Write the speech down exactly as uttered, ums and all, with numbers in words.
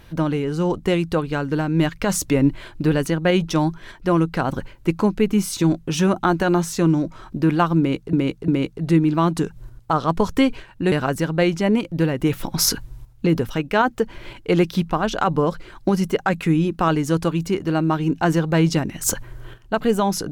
dans les eaux territoriales de la mer Caspienne de l'Azerbaïdjan dans le cadre des compétitions Jeux internationaux de l'armée mai, mai deux mille vingt-deux, a rapporté le maire azerbaïdjanais de la Défense. Les deux frégates et l'équipage à bord ont été accueillis par les autorités de la marine azerbaïdjanaise. La présence